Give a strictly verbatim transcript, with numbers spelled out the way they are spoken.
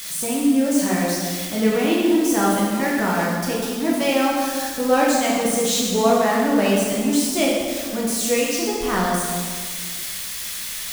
Same hue as hers, and arraying himself in her garb, taking her veil, the large necklaces she wore round her waist, and her stick, went straight to the palace.